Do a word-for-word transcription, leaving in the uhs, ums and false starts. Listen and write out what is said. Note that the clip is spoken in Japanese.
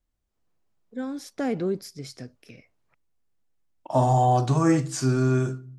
フランス対ドイツでしたっけ？ああ、ドイツ。